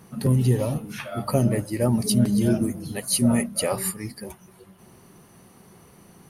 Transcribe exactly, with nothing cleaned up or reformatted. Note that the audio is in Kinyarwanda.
kutongera gukandagira mu kindi gihugu na kimwe cya Afurika